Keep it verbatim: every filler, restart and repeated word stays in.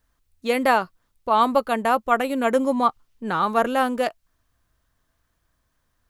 ஏண்டா, பாம்ப கண்டா படையும் நடுங்குமா, நான் வரல அங்க.